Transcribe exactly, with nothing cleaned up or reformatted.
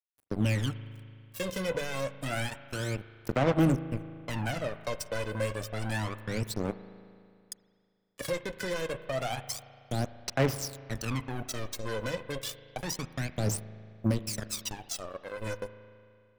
Now, thinking about uh, the development of another cultivated meters right now with Creative, if we could create a product that tastes identical to, to real meat, which obviously plant-based meat substitutes or any other